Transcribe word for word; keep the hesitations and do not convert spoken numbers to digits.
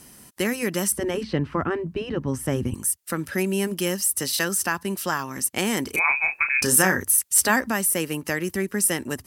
They're your destination for unbeatable savings, from premium gifts to show-stopping flowers and desserts. Start by saving thirty-three percent with